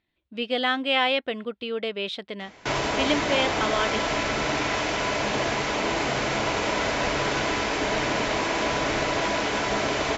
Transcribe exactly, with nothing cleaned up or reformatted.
വികലാംഗയായ പെൺകുട്ടിയുടെ വേഷത്തിന് ഫിലിംഫെയർ അവാർഡിൽ